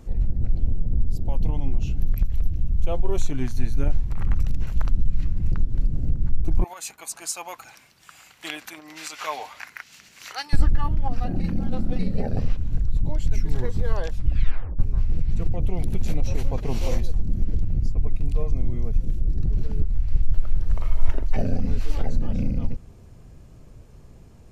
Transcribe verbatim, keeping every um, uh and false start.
с патроном нашим. Тебя бросили здесь, да? Ты правосековская собака? Или ты ни за кого? А ни за кого, она не надоедет. Скучно, без хозяев. У тебя патрон, кто тебе на шею патрон повесил? Собаки не должны воевать.